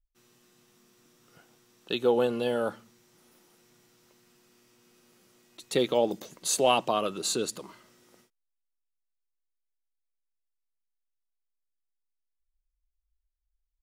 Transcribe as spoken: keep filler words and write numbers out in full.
they go in there to take all the slop out of the system.